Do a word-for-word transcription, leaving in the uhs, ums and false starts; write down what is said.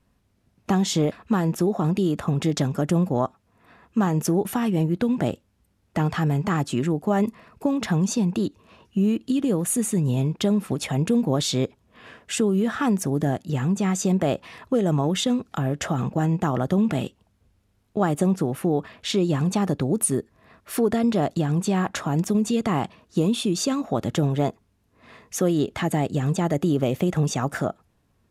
当时满族皇帝统治整个中国，满族发源于东北。当他们大举入关，攻城陷地，于一六四四年征服全中国时，属于汉族的杨家先辈为了谋生而闯关到了东北。外曾祖父是杨家的独子，负担着杨家传宗接代、延续香火的重任，所以他在杨家的地位非同小可。